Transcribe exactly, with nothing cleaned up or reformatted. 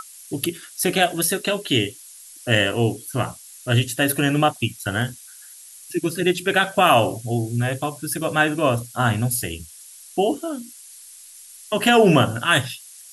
O que você quer, você quer o quê? É, ou, sei lá, a gente tá escolhendo uma pizza, né? Você gostaria de pegar qual? Ou, né, qual que você go- mais gosta? Ai, não sei. Porra, qualquer uma. Ai,